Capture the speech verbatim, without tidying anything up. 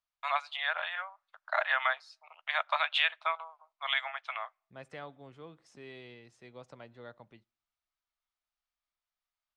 retornasse dinheiro, aí eu ficaria, mas não me retorna dinheiro, então não, não ligo muito não. Mas tem algum jogo que você, você gosta mais de jogar competitivo?